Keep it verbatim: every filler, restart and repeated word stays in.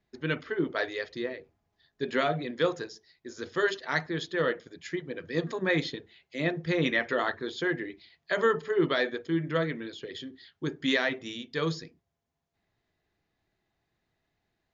has been approved by the F D A. The drug, Inviltus, is the first ocular steroid for the treatment of inflammation and pain after ocular surgery ever approved by the Food and Drug Administration with B I D dosing.